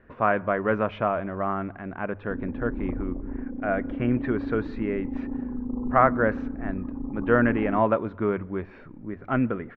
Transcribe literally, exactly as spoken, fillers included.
by Reza Shah in Iran and Ataturk in Turkey, who uh, came to associate progress and modernity and all that was good with, with unbelief.